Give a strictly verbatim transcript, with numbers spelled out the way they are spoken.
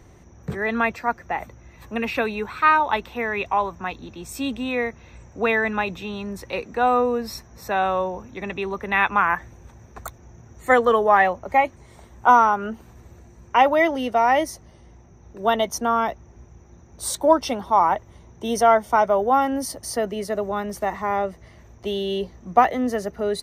You're in my truck bed. I'm going to show you how I carry all of my E D C gear, where in my jeans it goes. So you're going to be looking at my for a little while, okay? Um, I wear Levi's when it's not scorching hot. These are five oh ones, so these are the ones that have the buttons as opposed